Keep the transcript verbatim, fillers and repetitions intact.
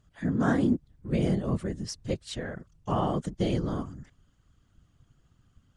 Her mind ran over this picture all the day long.